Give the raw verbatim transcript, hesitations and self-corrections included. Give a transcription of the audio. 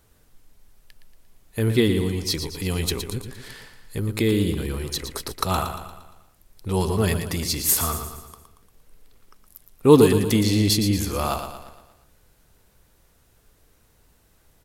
エムケーイーよんいちろく、エムケーイー のよんいちろくとか、ロードの エヌティージーさん。ロード エヌティージー シリーズは、